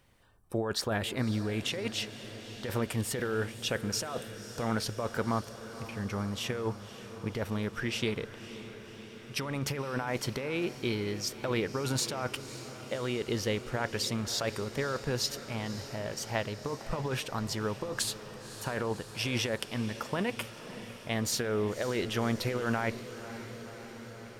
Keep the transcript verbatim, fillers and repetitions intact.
forward slash M U H H. Definitely consider checking us out, throwing us a buck a month if you're enjoying the show. We definitely appreciate it. Joining Taylor and I today is Elliot Rosenstock. Elliot is a practicing psychotherapist and has had a book published on Zero Books titled Zizek in the Clinic. And so Elliot joined Taylor and I